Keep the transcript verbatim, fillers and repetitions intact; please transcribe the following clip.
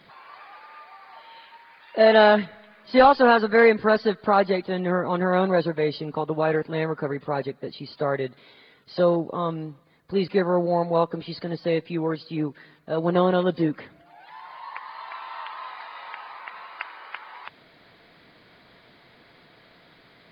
And uh, she also has a very impressive project in her, on her own reservation called the White Earth Land Recovery Project that she started. So um, please give her a warm welcome. She's going to say a few words to you. Uh, Winona LaDuke.